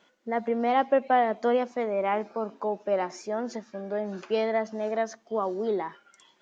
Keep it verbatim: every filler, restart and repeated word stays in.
La primera preparatoria federal por cooperación se fundó en Piedras Negras, Coahuila.